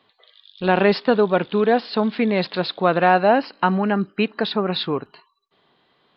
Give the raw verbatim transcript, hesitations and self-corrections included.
La resta d'obertures són finestres quadrades amb un ampit que sobresurt.